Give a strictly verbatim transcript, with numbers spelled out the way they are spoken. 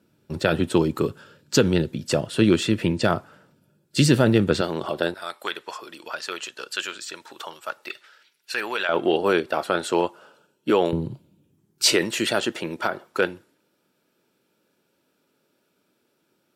价去做一个正面的比较，所以有些评价即使饭店本身很好，但是它贵的不合理，我还是会觉得这就是间普通的饭店。所以未来我会打算说用钱去下去评判，跟